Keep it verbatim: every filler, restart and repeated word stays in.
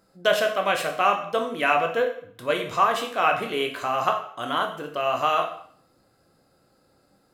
दशतमशताब्दं यावत् द्वैभाषिकाभिलेखाः अनादृताः।